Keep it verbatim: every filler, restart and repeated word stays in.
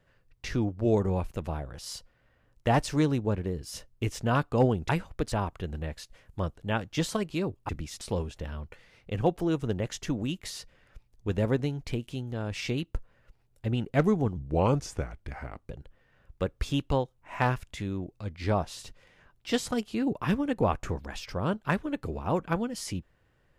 to ward off the virus. That's really what it is. It's not going to. I hope it's stopped in the next month. Now, just like you, to be slows down. And hopefully over the next two weeks, with everything taking uh, shape, I mean, everyone wants that to happen. But people have to adjust. Just like you, I want to go out to a restaurant. I want to go out. I want to see